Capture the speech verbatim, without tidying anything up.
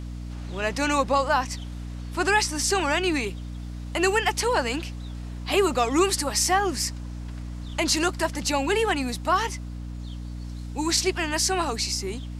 Well, I don't know about that. For the rest of the summer, anyway. In the winter too, I think. Hey, we got rooms to ourselves. And she looked after John Willie when he was bad. We were sleeping in a summer house, you see.